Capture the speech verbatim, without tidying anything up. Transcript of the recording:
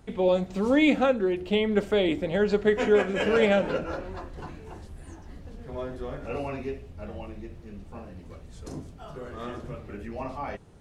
people, and three hundred came to faith. And here's a picture of the three hundred. Come on, join. I don't want to get. I don't want to get in front of anybody. So, uh, but if you want to hide.